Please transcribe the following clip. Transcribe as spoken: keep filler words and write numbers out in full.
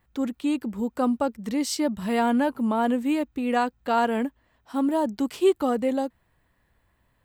तुर्कीक भूकम्पक दृश्य भयानक मानवीय पीड़ाक कारण हमरा दुखी कऽ देलक।